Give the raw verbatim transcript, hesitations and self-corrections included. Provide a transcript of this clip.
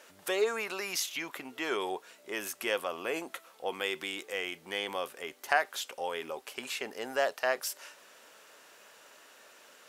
very least you can do is give a link or maybe a name of a text or a location in that text.